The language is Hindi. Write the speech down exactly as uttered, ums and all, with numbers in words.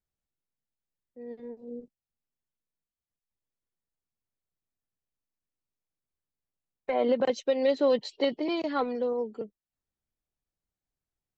हम्म, पहले बचपन में सोचते थे हम लोग।